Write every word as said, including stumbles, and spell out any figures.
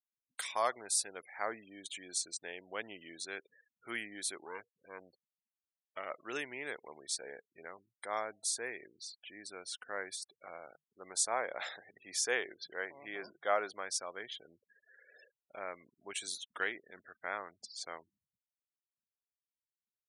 cognizant of how you use Jesus' name, when you use it, who you use it with, and uh, really mean it when we say it. You know, God saves. Jesus Christ, uh, the Messiah, He saves, right? Mm-hmm. He is God is my salvation, um, which is great and profound. So.